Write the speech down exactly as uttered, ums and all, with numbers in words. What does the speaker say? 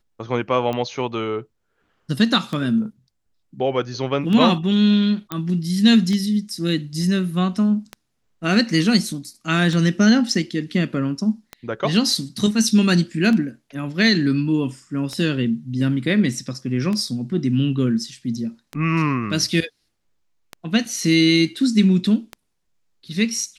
Parce qu'on n'est pas vraiment sûr de... Ça fait tard quand même. Bon, bah disons vingt, Pour moi, un vingt. bon, un bon dix-neuf, dix-huit, ouais, dix-neuf, vingt ans. Ah, en fait, les gens, ils sont. Ah, j'en ai parlé un peu avec quelqu'un il n'y a pas longtemps. Les D'accord? gens sont trop facilement manipulables. Et en vrai, le mot influenceur est bien mis quand même, mais c'est parce que les gens sont un peu des Mongols, si je puis dire. Hmm. Parce que, en fait, c'est tous des moutons qui fait que si